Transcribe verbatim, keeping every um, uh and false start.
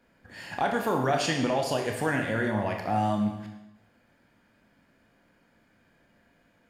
I prefer rushing, but also like if we're in an area and we're like, um,